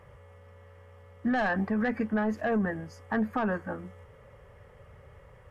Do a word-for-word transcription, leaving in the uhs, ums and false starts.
Learn to recognize omens and follow them.